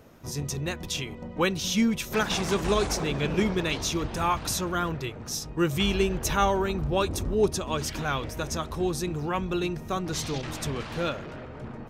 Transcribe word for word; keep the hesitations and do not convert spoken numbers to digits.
into Neptune, when huge flashes of lightning illuminates your dark surroundings, revealing towering white water ice clouds that are causing rumbling thunderstorms to occur.